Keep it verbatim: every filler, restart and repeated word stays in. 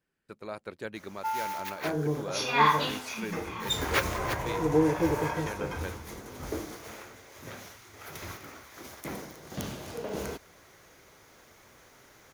Setelah terjadi kematian anak yang kedua, Prince Edward